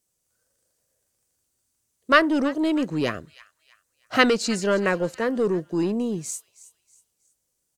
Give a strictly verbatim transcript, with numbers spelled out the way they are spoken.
من دروغ نمیگویم. همه چیز را نگفتن دروغگویی نیست.